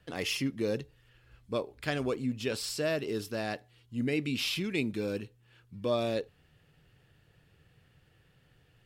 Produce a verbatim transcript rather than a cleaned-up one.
I shoot good. But kind of what you just said is that you may be shooting good, but